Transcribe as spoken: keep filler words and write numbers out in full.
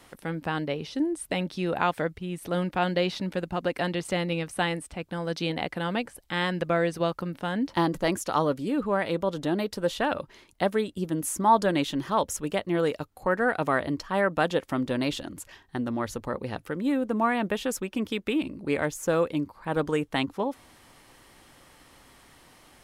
from foundations. Thank you, Alfred P. Sloan Foundation for the Public Understanding of Science, Technology and Economics and the Burrs Wellcome Fund. And thanks to all of you who are able to donate to the show. Every even small donation helps. We get nearly a quarter of our entire budget from donations. And the more support we have from you, the more ambitious we can keep being. We are so incredibly thankful.